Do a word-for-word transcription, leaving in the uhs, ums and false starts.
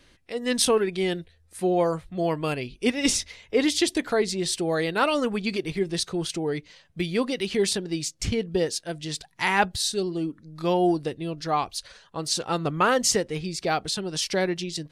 and then sold it again for more money. It is it is just the craziest story. And not only will you get to hear this cool story, but you'll get to hear some of these tidbits of just absolute gold that Neil drops on on the mindset that he's got, but some of the strategies and